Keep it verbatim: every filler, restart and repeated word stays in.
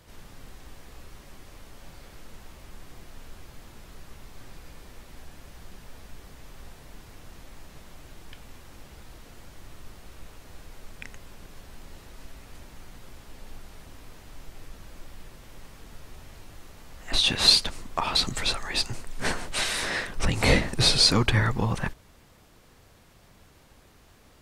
It's just awesome for some reason. Like, this is so terrible that